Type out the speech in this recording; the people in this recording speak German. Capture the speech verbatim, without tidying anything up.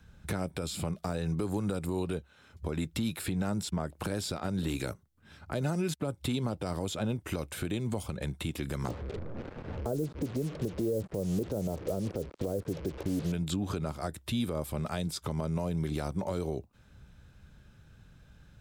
das von allen bewundert wurde: Politik, Finanzmarkt, Presse, Anleger. Ein Handelsblatt-Team hat daraus einen Plot für den Wochenendtitel gemacht. Alles beginnt mit der von Mitternacht an verzweifelt betriebenen Suche nach Aktiva von eins Komma neun Milliarden Euro.